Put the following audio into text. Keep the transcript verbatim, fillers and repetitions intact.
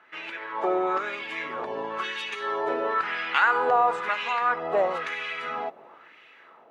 I lost my heart there.